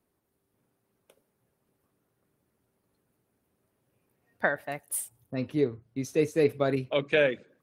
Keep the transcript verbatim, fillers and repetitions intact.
Perfect. Thank you. You stay safe, buddy. Okay.